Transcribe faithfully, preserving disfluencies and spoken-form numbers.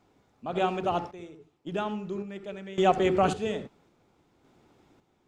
මගේ අම්මේ තාත්තේ ඉඩම් දුන්න එක නෙමෙයි අපේ ප්‍රශ්නේ.